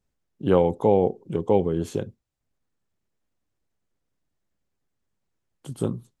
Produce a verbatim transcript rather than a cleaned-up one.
有够有够危险，就真